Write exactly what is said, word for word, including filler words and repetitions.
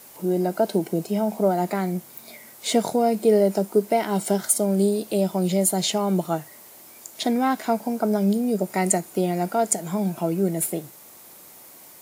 พื้นแล้วก็ถูพื้นที่ห้องครัวละกัน Je crois qu'il est occupé à faire son lit et ranger sa chambre ฉันว่าเขาคงกำลังยุ่งอยู่กับการจัดเตียงแล้วก็จัดห้องของเขาอยู่นะสิ